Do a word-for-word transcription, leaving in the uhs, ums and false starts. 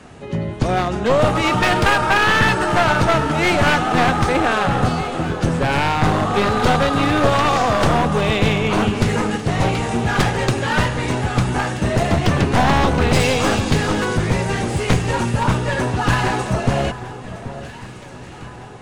Well, no deep in my mind, the love of me I left behind. 'Cause I've been loving you always. Until the day is night and night becomes my day. Always. Until the breeze and seas just stop and fly away.